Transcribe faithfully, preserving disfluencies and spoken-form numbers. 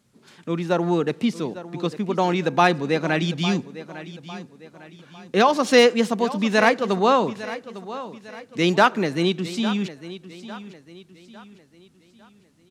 Notice that word, epistle, because people don't read the Bible, they're going to read you. It also says we are supposed to be the light of the world. They're in darkness, they need to see you.